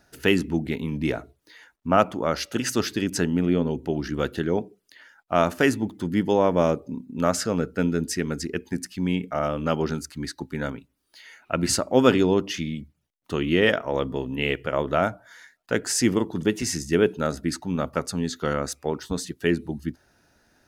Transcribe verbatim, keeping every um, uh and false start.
Facebook je India. Má tu až tristoštyridsať miliónov používateľov a Facebook tu vyvoláva násilné tendencie medzi etnickými a náboženskými skupinami. Aby sa overilo, či to je alebo nie je pravda, tak si v roku dvetisícdevätnásť výskumná pracovníčka spoločnosti Facebook